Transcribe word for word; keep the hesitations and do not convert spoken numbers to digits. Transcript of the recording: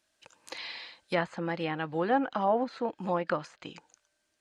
Ja sam Marijana Buljan, a ovo su moji gosti.